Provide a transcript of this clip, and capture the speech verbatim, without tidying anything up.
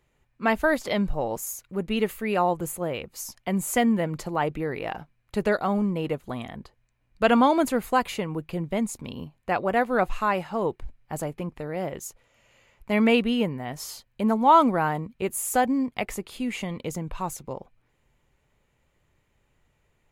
My first impulse would be to free all the slaves and send them to Liberia, to their own native land. But a moment's reflection would convince me that whatever of high hope, as I think there is, there may be in this, in the long run, its sudden execution is impossible.